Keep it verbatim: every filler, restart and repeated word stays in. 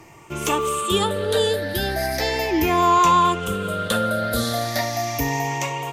совсем не